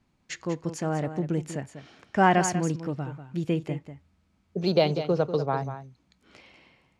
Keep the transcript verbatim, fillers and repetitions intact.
škol po celé republice. Klára Smolíková, vítejte. Dobrý den, děkuji za pozvání.